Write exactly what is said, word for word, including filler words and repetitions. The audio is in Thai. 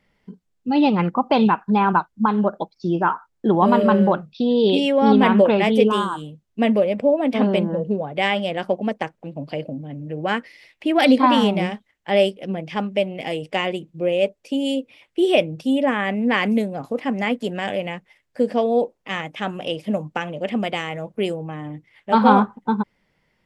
ไม่อย่างนั้นก็เป็นแบบแนวแบบมันบดอบชีสอะหรือเว่ามันมันบดออที่พี่ว่ามีมันบน้ำเกรดวี่ดน่าจะดีราดมันบดเนี่ยเพราะว่ามันเอทำเป็นหัวหัอวได้ไงแล้วเขาก็มาตักเป็นของใครของมันหรือว่าพี่ว่าอันนี้ใช่ก็ดีนะอะไรเหมือนทำเป็นไอ้กาลิกเบรดที่พี่เห็นที่ร้านร้านหนึ่งอ่ะเขาทำน่ากินมากเลยนะคือเขาอ่าทำไอ้ขนมปังเนี่ยก็ธรรมดาเนาะกริลมาแล้วก็อ่าฮะอ่าฮะ